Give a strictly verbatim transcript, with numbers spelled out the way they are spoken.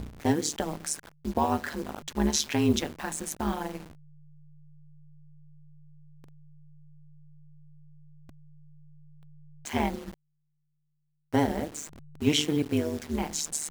Those dogs bark a lot when a stranger passes by. ten. Birds usually build nests